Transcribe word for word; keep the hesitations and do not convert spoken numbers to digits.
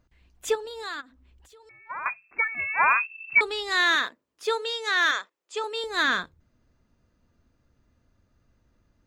救命啊！救命！救命啊！救命啊！救命啊！